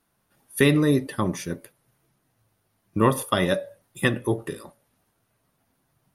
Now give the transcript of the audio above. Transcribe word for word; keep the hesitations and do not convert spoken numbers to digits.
Findlay Township, North Fayette, and Oakdale.